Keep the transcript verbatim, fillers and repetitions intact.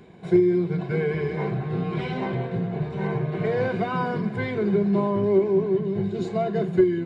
Feel today. If I'm feeling tomorrow, just like I feel